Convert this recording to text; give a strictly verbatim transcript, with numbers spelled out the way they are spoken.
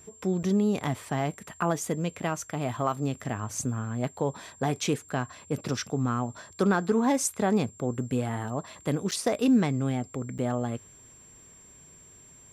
půdný efekt, ale sedmikráska je hlavně krásná, jako léčivka je trošku málo. To na druhé straně podběl, ten už se i jmenuje podbělek.